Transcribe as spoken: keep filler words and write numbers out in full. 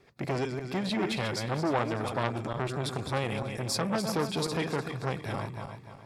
Because it gives you a chance, number one, to respond to the person who's complaining, and sometimes they'll just take their complaint down.